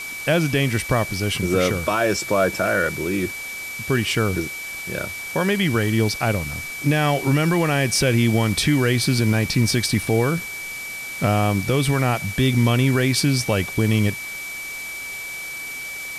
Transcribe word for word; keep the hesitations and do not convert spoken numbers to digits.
That's a dangerous proposition for sure. Bias ply tire, I believe. I'm pretty sure. Yeah. Or maybe radials. I don't know. Now, remember when I had said he won two races in nineteen sixty-four? Um, those were not big money races like winning at